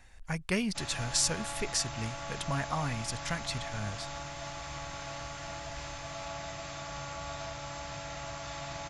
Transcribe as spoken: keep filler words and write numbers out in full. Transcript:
I gazed at her so fixedly that my eyes attracted hers.